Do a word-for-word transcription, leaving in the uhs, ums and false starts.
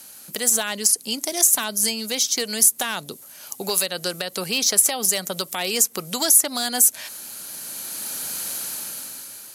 empresários interessados em investir no estado. O governador Beto Richa se ausenta do país por duas semanas